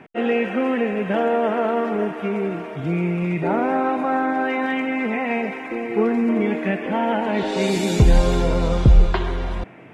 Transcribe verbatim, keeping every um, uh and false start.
गुण धाम की ये रामायण है, पुण्य कथा श्री राम।